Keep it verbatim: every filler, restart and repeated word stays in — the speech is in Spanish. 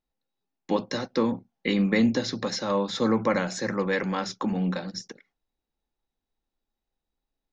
Potato e inventa su pasado solo para hacerlo ver más como un gánster.